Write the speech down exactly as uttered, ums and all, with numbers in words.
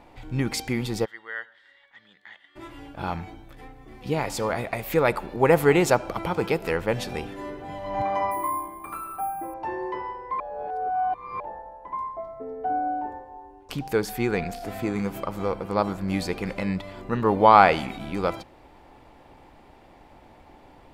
new experiences everywhere. I mean, I, um, yeah, so I, I feel like whatever it is, I'll, I'll probably get there eventually. Keep those feelings, the feeling of, of, the, of the love of music, and, and remember why you, you loved